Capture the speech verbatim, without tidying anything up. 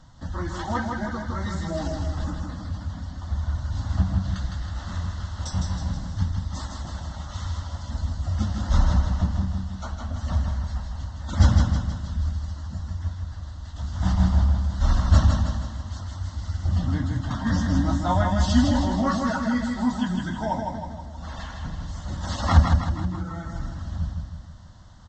происходит этот произвол. На основании чего вы можете ответить русским языком?